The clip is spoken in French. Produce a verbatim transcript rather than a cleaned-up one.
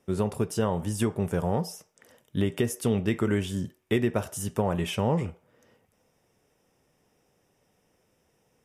nos entretiens en visioconférence, les questions d'écologie et des participants à l'échange,